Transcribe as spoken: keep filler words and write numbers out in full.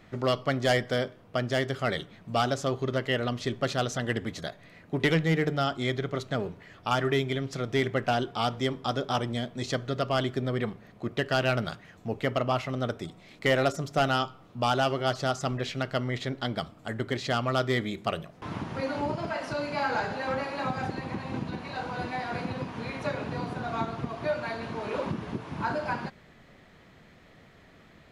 Block panchayat panchayat ഹാളിൽ ബാലസൗഹൃദ കേരളം ശില്പശാല സംഘടിപ്പിച്ചത്. കുട്ടികൾ നേരിടുന്ന ഏതൊരു പ്രശ്നവും ആരുടെയെങ്കിലും ശ്രദ്ധയിൽപ്പെട്ടാൽ ആദ്യം അത് അറിഞ്ഞ് നിശബ്ദത പാലിക്കുന്നവരും കുറ്റക്കാരാണെന്ന് മുഖ്യപ്രഭാഷണം നടത്തി കേരള സംസ്ഥാന ബാലാവകാശ സംരക്ഷണ കമ്മീഷൻ അംഗം അഡ്വക്കേറ്റ് ശ്യാമള ദേവി പറഞ്ഞു. അത്